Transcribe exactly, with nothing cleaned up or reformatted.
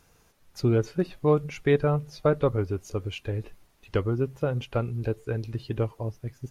Zusätzlich wurden später zwei Doppelsitzer bestellt, die Doppelsitzer entstanden letztendlich jedoch aus existierenden